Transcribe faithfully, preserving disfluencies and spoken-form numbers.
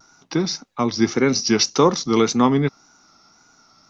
als diferents gestors de les nòmines.